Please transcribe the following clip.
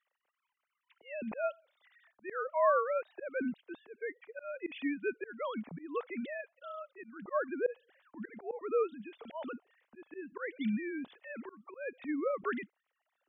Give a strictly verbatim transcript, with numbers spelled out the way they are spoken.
And uh, there are uh, seven specific uh, issues that they're going to be looking at uh, in regard to this. We're going to go over those in just a moment. This is breaking news, and we're glad to uh, bring it